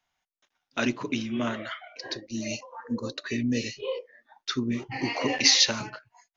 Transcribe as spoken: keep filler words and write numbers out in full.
ariko iyi Mana itubwiye ngo twemere tube uko ishaka